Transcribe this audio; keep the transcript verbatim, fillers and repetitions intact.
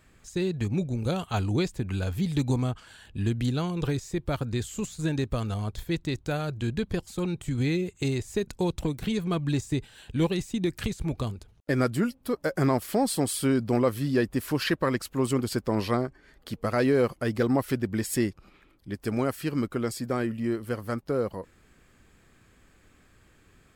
C'est de Mugunga, à l'ouest de la ville de Goma. Le bilan dressé par des sources indépendantes fait état de deux personnes tuées et sept autres grièvement blessées. Le récit de Chris Mukand. Un adulte et un enfant sont ceux dont la vie a été fauchée par l'explosion de cet engin qui par ailleurs a également fait des blessés. Les témoins affirment que l'incident a eu lieu vers vingt heures.